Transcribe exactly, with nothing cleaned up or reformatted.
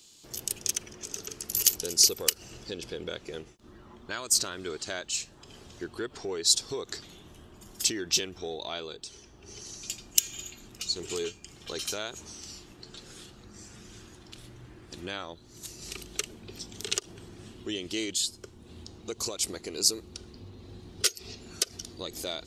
Then slip our hinge pin back in. Now it's time to attach your grip hoist hook to your gin pole eyelet. Simply like that. And now we engage the clutch mechanism like that.